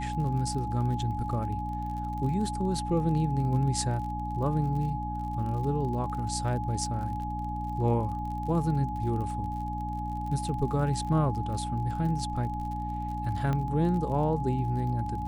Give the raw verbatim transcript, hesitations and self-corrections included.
direction of Missus Gummidge and Peccati, who used to whisper of an evening when we sat, lovingly, on our little locker side by side. Lord, wasn't it beautiful? Mister Peggotty smiled at us from behind his pipe, and Ham grinned all the evening at the